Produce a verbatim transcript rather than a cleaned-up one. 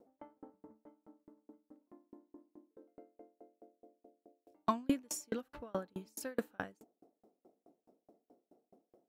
Only the seal of quality certifies